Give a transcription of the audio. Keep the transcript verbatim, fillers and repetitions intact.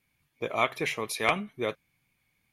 Der Arktische Ozean wird